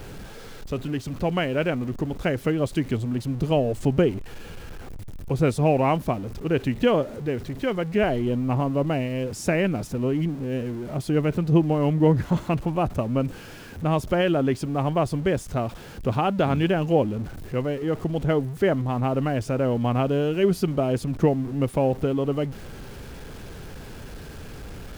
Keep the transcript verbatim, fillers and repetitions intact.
Så att du liksom tar med dig den och du kommer tre, fyra stycken som liksom drar förbi. Och sen så har du anfallet. Och det tyckte jag, det tyckte jag var grejen när han var med senast. Eller in, alltså jag vet inte hur många omgångar han har varit här. Men när han spelade, liksom, när han var som bäst här, då hade han ju den rollen. Jag, vet, jag kommer inte ihåg vem han hade med sig då. Om han hade Rosenberg som kom med fart eller det var...